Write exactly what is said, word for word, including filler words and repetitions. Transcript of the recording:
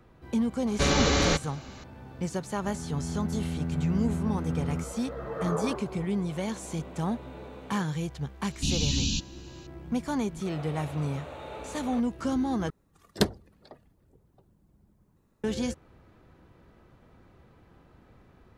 Et nous connaissons le présent. Les observations scientifiques du mouvement des galaxies indiquent que l'univers s'étend à un rythme accéléré. Mais qu'en est-il de l'avenir? Savons-nous comment notre technologie